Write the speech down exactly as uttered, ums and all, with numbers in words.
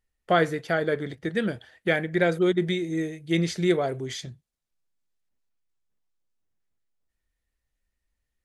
Yapay zeka ile birlikte değil mi? Yani biraz böyle bir e, genişliği var bu işin.